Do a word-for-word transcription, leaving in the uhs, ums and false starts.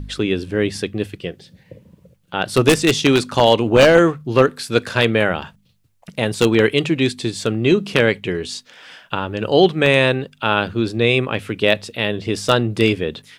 actually is very significant. Uh, so this issue is called Where Lurks the Chimera? And so we are introduced to some new characters. Um, an old man uh, whose name I forget, and his son David.